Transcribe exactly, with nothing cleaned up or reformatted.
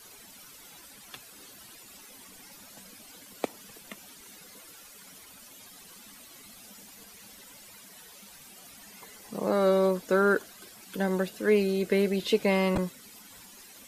Hello, third, number three, baby chicken.